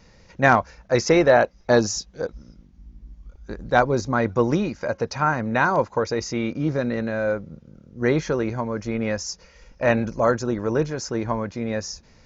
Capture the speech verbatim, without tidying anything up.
Now, I say that as uh, that was my belief at the time. Now, of course, I see even in a racially homogeneous and largely religiously homogeneous